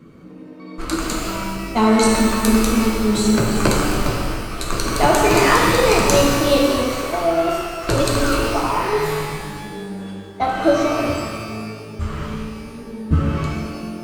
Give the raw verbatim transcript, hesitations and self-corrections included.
That was completely useless. That was an accident making with these bars that push